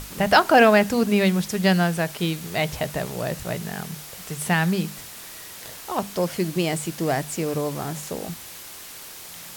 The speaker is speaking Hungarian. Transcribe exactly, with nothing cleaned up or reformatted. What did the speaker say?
Tehát akarom-e tudni, hogy most ugyanaz, aki egy hete volt, vagy nem? Tehát, hogy számít? Attól függ, milyen szituációról van szó.